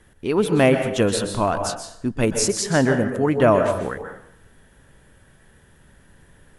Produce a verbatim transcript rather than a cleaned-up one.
It was made for Joseph Potts, who paid six hundred forty dollars for it.